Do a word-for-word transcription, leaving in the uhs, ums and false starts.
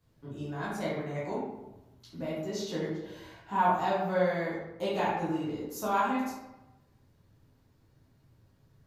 Enon Tabernacle Baptist Church. However, it got deleted. So I have to